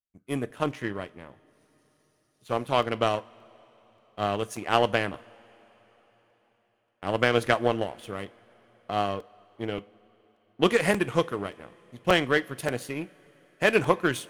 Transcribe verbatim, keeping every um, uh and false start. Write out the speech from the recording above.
in the country right now. So I'm talking about, uh, let's see, Alabama. Alabama's got one loss, right? Uh, you know, look at Hendon Hooker right now. He's playing great for Tennessee. Hendon Hooker's